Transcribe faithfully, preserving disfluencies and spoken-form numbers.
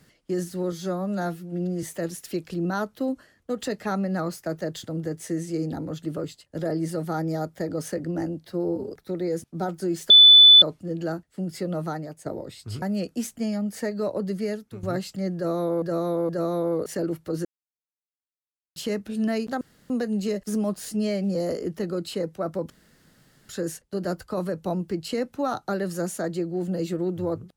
jest złożona w Ministerstwie Klimatu. No, czekamy na ostateczną decyzję i na możliwość realizowania tego segmentu, który jest bardzo istotny dla funkcjonowania całości. Mhm. A nie istniejącego odwiertu mhm. właśnie do, do, do celów pozytywnych. Cieplnej. Tam będzie wzmocnienie tego ciepła poprzez dodatkowe pompy ciepła, ale w zasadzie główne źródło